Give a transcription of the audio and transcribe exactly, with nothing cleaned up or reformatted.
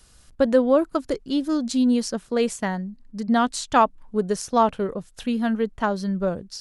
But the work of the evil genius of Laysan did not stop with the slaughter of three hundred thousand birds.